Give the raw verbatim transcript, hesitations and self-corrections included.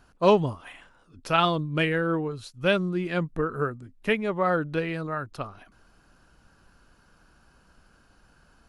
Oh my, the town mayor was then the emperor, the king of our day and our time.